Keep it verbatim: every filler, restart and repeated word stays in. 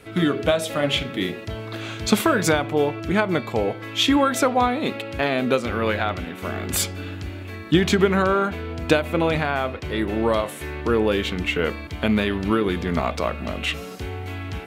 who your best friend should be. So for example, we have Nicole. She works at Y Incorporated and doesn't really have any friends. YouTube and her definitely have a rough relationship and they really do not talk much.